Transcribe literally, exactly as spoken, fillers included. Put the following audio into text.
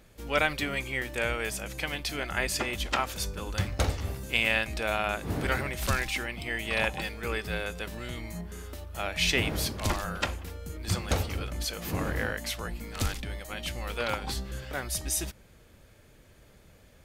What I'm doing here though is I've come into an Ice Age office building, and uh, we don't have any furniture in here yet, and really the, the room uh, shapes are, there's only a few of them so far. Eric's working on doing a bunch more of those. I'm specific